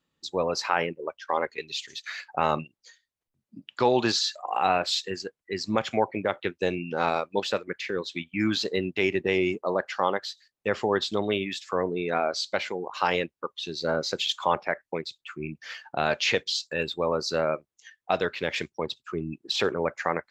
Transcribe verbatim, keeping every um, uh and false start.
as well as high-end electronic industries. Um, gold is uh, is is much more conductive than uh, most other materials we use in day-to-day electronics. Therefore, it's normally used for only uh, special high-end purposes, uh, such as contact points between uh, chips, as well as uh, other connection points between certain electronic